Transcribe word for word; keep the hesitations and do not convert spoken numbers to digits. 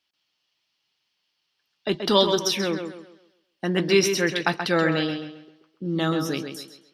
I told the truth, and the district attorney knows it.